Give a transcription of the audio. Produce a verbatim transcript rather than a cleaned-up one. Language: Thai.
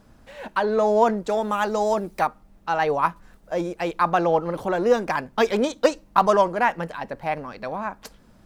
อโลนโจมาโลนกับอะไรวะไอไออับบาโลนมันคนละเรื่องกันเอ้ยอย่างนี้เอ้ยอับบาโลนก็ได้มันจะอาจจะแพงหน่อยแต่ว่า